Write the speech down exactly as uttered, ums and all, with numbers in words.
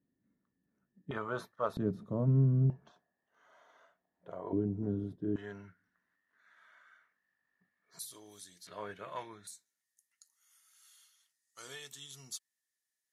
Ihr wisst, was jetzt kommt. Da unten ist das Türchen. So sieht's heute aus. Bei diesem